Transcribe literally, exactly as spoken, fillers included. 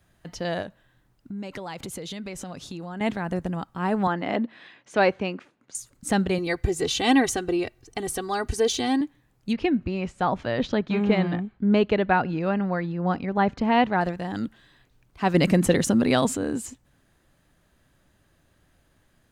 to make a life decision based on what he wanted rather than what I wanted. So I think somebody in your position or somebody in a similar position, you can be selfish. Like you mm. can make it about you and where you want your life to head rather than having to consider somebody else's.